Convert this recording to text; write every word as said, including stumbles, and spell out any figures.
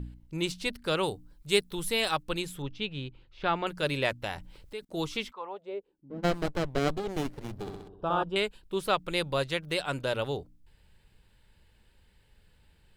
निश्चत करो जे तुसें अपनी सूची गी शामल करी लैता ऐ, ते कोशश करो जे बड़ा मता बाद्धू नेईं खरीदो तां जे तुस अपने बजट दे अंदर र'वो।